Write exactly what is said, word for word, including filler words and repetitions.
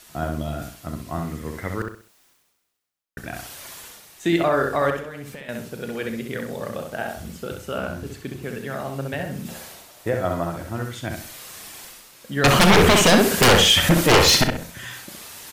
I'm uh, I'm on the recovery now. See, our, our adoring fans have been waiting to hear more about that, and so it's uh, it's good to hear that you're on the mend. Yeah, I'm uh, one hundred percent. You're one hundred percent? Ish. Ish.